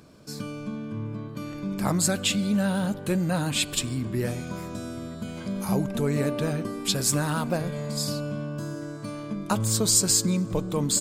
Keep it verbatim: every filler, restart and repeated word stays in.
Tam začíná ten náš příběh. Auto jede přes náves. A co se s ním potom